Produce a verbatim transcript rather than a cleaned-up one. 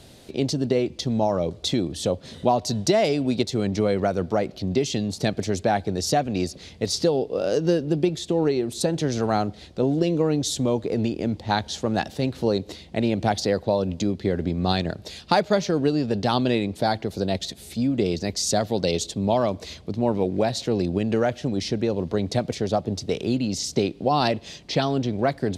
into the day tomorrow, too. So while today we get to enjoy rather bright conditions, temperatures back in the seventies, it's still uh, the, the big story centers around the lingering smoke and the impacts from that. Thankfully, any impacts to air quality do appear to be minor. High pressure really the dominating factor for the next few days, next several days. Tomorrow, with more of a westerly wind direction, we should be able to bring temperatures up into the eighties statewide, challenging records